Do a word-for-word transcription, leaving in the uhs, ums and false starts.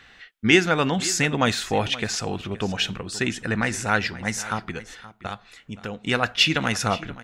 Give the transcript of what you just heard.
Mesmo ela não sendo mais forte que essa outra que eu estou mostrando para vocês, ela é mais ágil, mais rápida, tá? Então, e ela tira mais rápido.